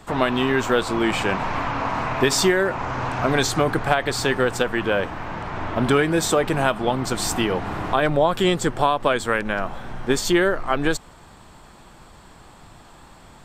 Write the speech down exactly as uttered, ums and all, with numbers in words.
For my New Year's resolution. This year, I'm gonna smoke a pack of cigarettes every day. I'm doing this so I can have lungs of steel. I am walking into Popeyes right now. This year, I'm just